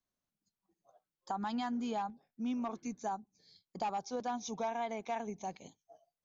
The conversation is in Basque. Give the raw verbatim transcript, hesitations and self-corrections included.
Tamaina handia, min bortitza, eta batzuetan sukarra ere ekar ditzake.